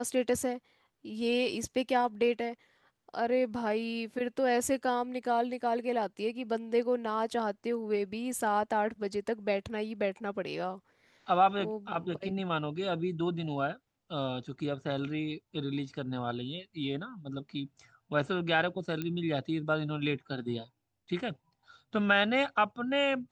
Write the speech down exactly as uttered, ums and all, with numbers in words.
Status है, ये इस पे क्या अपडेट है। अरे भाई फिर तो ऐसे काम निकाल निकाल के लाती है कि बंदे को ना चाहते हुए भी सात आठ बजे तक बैठना ही बैठना पड़ेगा। अब आप ओ आप भाई। यकीन नहीं मानोगे, अभी दो दिन हुआ है अ, चूंकि अब सैलरी रिलीज करने वाले हैं ये ना, मतलब कि वैसे तो ग्यारह को सैलरी मिल जाती है, इस बार इन्होंने लेट कर दिया है। ठीक है, तो मैंने अपने